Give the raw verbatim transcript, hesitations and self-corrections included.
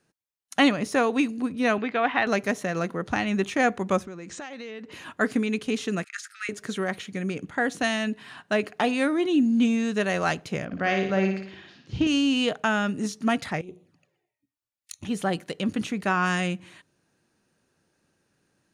Anyway, so we, we, you know, we go ahead, like I said, like we're planning the trip. We're both really excited. Our communication like escalates because we're actually going to meet in person. Like I already knew that I liked him, right? Like he um, is my type. He's like the infantry guy.